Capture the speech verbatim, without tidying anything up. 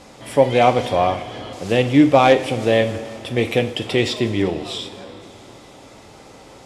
from the abattoir, and then you buy it from them to make into tasty meals.